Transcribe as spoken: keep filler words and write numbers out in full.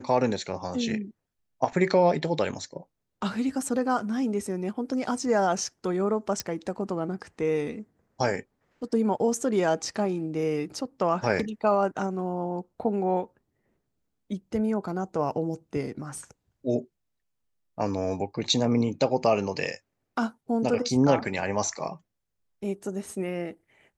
変わるんですけど、話。うん。アフリカは行ったことありますか？アフリカそれがないんですよね。本当にアジアとヨーロッパしか行ったことがなくて、ちはい。ょっと今オーストリア近いんで、ちょっとアフはい。リカは、あの、今後行ってみようかなとは思ってます。お、あの、僕ちなみに行ったことあるので、あ、本当なんか気になるですか？国ありますか？えっとですね、